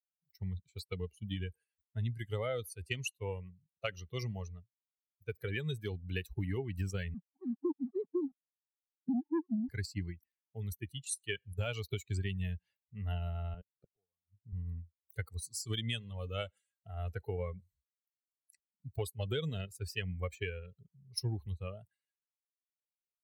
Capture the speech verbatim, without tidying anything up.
что мы сейчас с тобой обсудили, они прикрываются тем, что так же тоже можно. Ты откровенно сделал, блядь, хуёвый дизайн. Красивый. Он эстетически, даже с точки зрения а, как его, современного, да, а, такого постмодерна, совсем вообще шурухнутого,